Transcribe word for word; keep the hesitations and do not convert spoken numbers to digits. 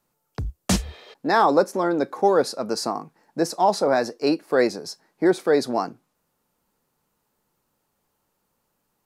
Now let's learn the chorus of the song. This also has eight phrases. Here's phrase one.